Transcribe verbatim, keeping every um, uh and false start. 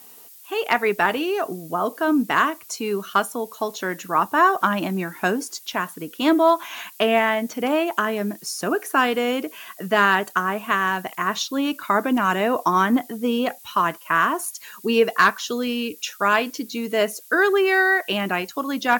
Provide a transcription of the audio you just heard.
Hey everybody, welcome back to Hustle Culture Dropout. I am your host, Chastity Campbell, and today I am so excited that I have Ashley Carbonado on the podcast. We have actually tried to do this earlier, and I totally jacked